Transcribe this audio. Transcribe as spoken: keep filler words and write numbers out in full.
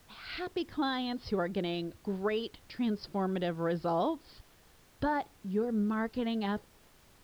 happy clients who are getting great transformative results, but your marketing